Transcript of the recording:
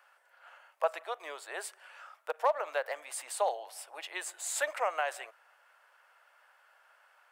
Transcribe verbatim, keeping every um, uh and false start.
But the good news is, the problem that M V C solves, which is synchronizing